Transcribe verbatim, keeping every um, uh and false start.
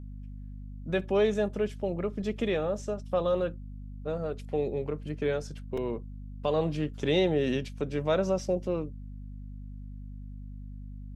Depois entrou, tipo, um grupo de criança falando, ah, tipo, um, um grupo de criança, tipo, falando de crime e, tipo, de vários assuntos